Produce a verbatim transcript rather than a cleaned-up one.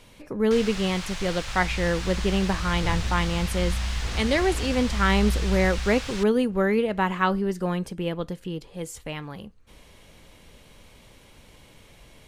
Really began to feel the pressure with getting behind on finances, and there was even times where Rick really worried about how he was going to be able to feed his family.